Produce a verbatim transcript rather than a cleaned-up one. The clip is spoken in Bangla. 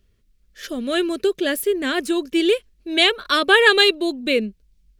সময়মতো ক্লাসে না যোগ দিলে ম্যাম আবার আমায় বকবেন।